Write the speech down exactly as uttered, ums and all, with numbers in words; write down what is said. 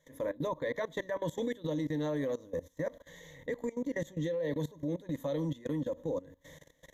freddo. Ok, cancelliamo subito dall'itinerario la Svezia e quindi le suggerirei a questo punto di fare un giro in Giappone.